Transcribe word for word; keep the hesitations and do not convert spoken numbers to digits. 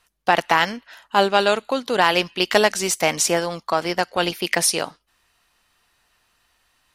Per tant, el valor cultural implica l'existència d'un codi de qualificació.